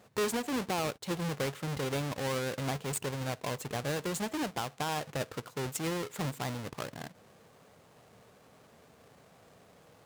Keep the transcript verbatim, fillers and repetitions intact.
there's nothing about taking a break from dating, or in my case, giving it up altogether. There's nothing about that that precludes you from finding a partner.